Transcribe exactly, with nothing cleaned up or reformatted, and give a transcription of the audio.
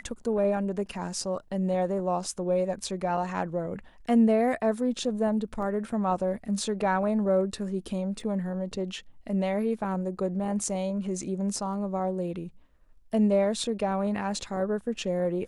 took the way under the castle, and there they lost the way that Sir Galahad rode. And there everych of them departed from other, and Sir Gawain rode till he came to an hermitage, and there he found the good man saying his evensong of Our Lady. And there Sir Gawain asked harbour for charity,